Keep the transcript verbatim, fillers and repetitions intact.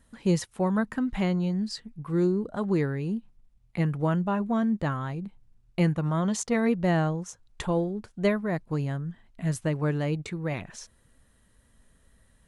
his former companions grew aweary, and one by one died, and the monastery bells tolled their requiem as they were laid to rest.